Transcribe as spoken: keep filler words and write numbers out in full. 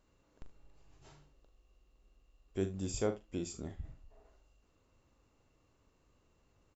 пятьдесят песня